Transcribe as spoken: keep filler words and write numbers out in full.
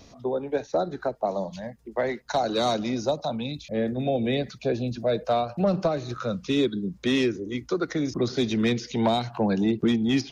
do aniversário de Catalão, né? Que vai calhar ali exatamente é, no momento que a gente vai estar tá, montagem de canteiro, limpeza ali, todos aqueles procedimentos que marcam ali o início